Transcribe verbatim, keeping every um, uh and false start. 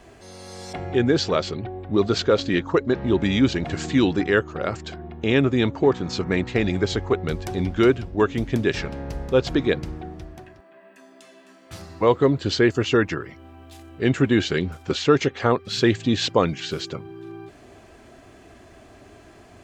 In this lesson, we'll discuss the equipment you'll be using to fuel the aircraft and the importance of maintaining this equipment in good working condition. Let's begin. Welcome to Safer Surgery. Introducing the Search Account Safety Sponge System.